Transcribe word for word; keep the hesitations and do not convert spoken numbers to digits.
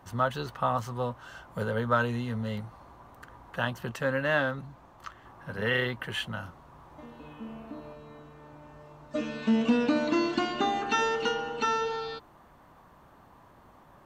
as much as possible with everybody that you meet. Thanks for tuning in. Hare Krishna.